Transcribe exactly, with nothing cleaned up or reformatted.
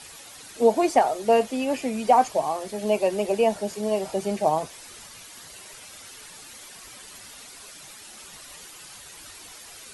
我会想的第一个是瑜伽床，就是那个那个练核心的那个核心床。